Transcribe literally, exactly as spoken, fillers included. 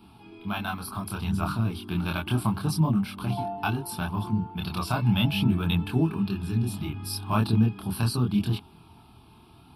Mein Name ist Konstantin Sacher, ich bin Redakteur von Chrismon und spreche alle zwei Wochen mit interessanten Menschen über den Tod und den Sinn des Lebens. Heute mit Professor Dietrich